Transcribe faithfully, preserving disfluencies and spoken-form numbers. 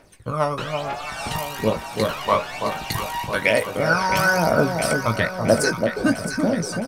Well, well, well, well, okay. Okay. That's it. That's it. Nice.